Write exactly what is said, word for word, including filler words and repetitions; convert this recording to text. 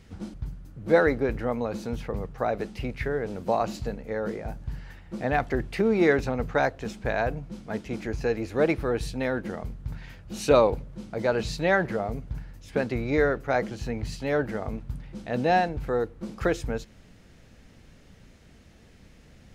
Very good drum lessons from a private teacher in the Boston area. And after two years on a practice pad, my teacher said he's ready for a snare drum. So I got a snare drum, spent a year practicing snare drum, and then for Christmas,